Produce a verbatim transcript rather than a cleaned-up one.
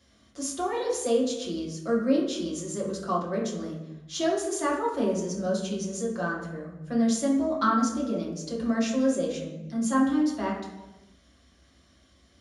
The story of sage cheese, or green cheese as it was called originally, shows the several phases most cheeses have gone through, from their simple, honest beginnings to commercialization and sometimes fact